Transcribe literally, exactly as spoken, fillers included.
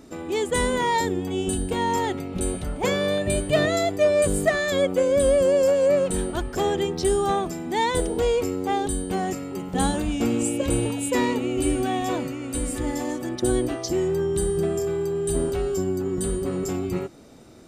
Is there any God, any God beside thee? According to all that we have heard without you. Second Samuel seven twenty-two.